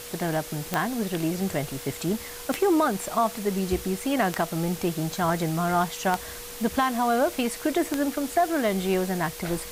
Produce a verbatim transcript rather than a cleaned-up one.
The development plan was released in twenty fifteen, a few months after the B J P-C N R government taking charge in Maharashtra. The plan, however, faced criticism from several N G Os and activists